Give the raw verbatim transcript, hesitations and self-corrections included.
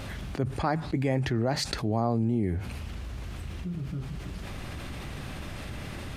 The pipe began to rust while new.